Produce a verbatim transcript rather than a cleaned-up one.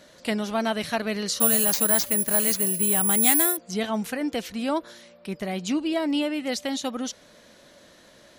que nos van a dejar ver el sol en las horas centrales del día. Mañana llega un frente frío que trae lluvia, nieve y descenso brusco.